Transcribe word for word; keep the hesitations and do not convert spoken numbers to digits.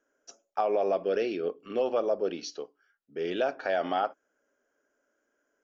Al la laborejo nova laboristo, bela kaj amata,